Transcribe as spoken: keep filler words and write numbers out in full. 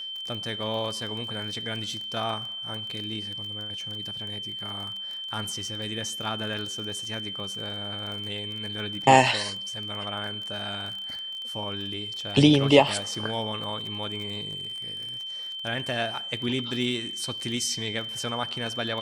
tante cose, comunque nelle c- grandi città, anche lì secondo me c'è una vita frenetica, anzi se vedi le strade del sud-est asiatico se- nei- nelle ore di Eh, picco sembrano veramente folli, cioè incroci l'India. che si muovono in modi eh, veramente equilibri sottilissimi che se una macchina sbaglia